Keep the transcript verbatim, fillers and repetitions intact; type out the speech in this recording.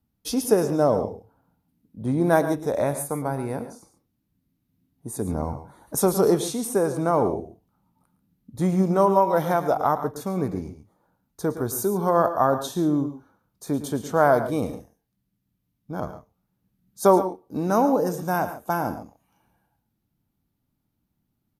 She says no. Do you not get to ask somebody else? He said no. So, so if she says no, do you no longer have the opportunity to pursue her or to, to, to try again? No. So no is not final.